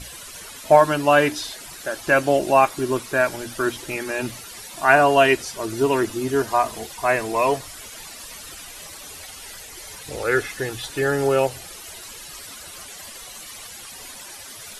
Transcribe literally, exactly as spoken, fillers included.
Harman lights, that deadbolt lock we looked at when we first came in. Aisle lights, auxiliary heater, hot, high and low. Little Airstream steering wheel.